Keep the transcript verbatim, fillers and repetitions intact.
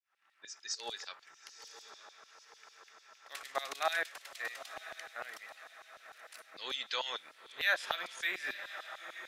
This this always happens. Talking about life? Okay, I know what you mean. No, you don't. Yes, having phases.